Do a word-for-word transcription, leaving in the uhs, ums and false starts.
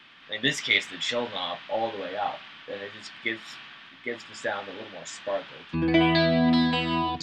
in this case, the chill knob all the way out. And it just gives, gives the sound a little more sparkle.